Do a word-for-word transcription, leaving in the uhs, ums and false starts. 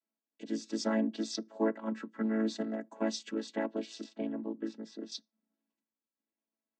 It is designed to support entrepreneurs in their quest to establish sustainable businesses.